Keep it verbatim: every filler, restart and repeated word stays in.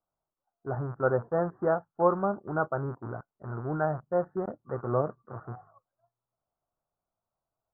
Las inflorescencias forman una panícula, en algunas especies de color rojizo.